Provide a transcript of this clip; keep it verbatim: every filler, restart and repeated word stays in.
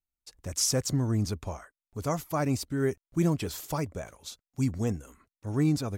that sets Marines apart. With our fighting spirit, we don't just fight battles, we win them. Marines are the